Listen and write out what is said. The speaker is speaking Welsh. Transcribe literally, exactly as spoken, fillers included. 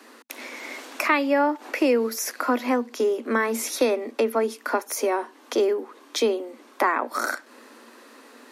Caio Piws Corhelgi Maes Llyn ei foicotio gyw Jin Dawch.